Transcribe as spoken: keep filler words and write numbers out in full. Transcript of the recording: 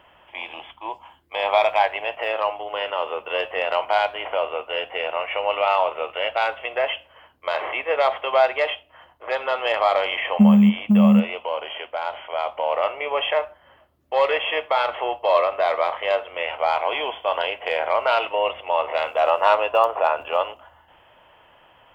فیروزکو، محور قدیم تهران بومن، آزادراه تهران پردیس، آزادراه تهران شمال و آزادراه قزوین دشت مسیر رفت و برگشت. ضمناً محورهای شمالی دارای بارش برف و باران می باشند. بارش برف و باران در برخی از محورهای استانهای تهران، البرز، مازندران، همدان، زنجان،